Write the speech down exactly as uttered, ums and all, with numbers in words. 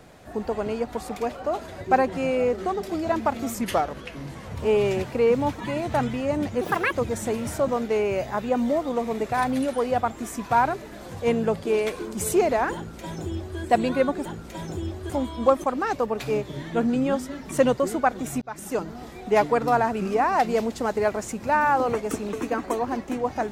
junto con ellos, por supuesto, para que todos pudieran participar. Eh, creemos que también el formato que se hizo, donde había módulos donde cada niño podía participar en lo que quisiera, también creemos que fue un buen formato porque los niños se notó su participación de acuerdo a las habilidades, había mucho material reciclado, lo que significan juegos antiguos tal